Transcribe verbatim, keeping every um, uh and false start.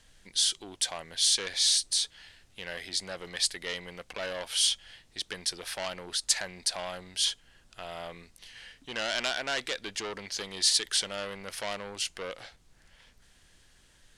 all-time assists. You know, he's never missed a game in the playoffs. He's been to the finals ten times. Um, you know, and I, and I get the Jordan thing is six and oh in the finals, but